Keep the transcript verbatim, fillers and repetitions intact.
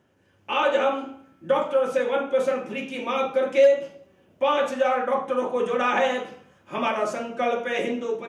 आज हम डॉक्टर से वन परसेंट फ्री की मांग करके पांच हजार डॉक्टरों को जोड़ा है। हमारा संकल्प है हिंदू